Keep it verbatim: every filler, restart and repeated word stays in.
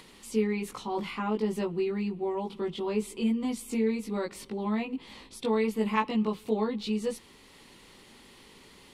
series called How Does a Weary World Rejoice? In this series, we're exploring stories that happened before Jesus